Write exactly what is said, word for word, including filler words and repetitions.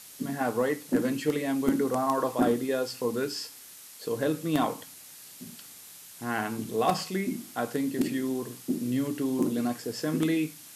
may have, right? Eventually I'm going to run out of ideas for this, so help me out. And lastly, I think if you're new to Linux assembly,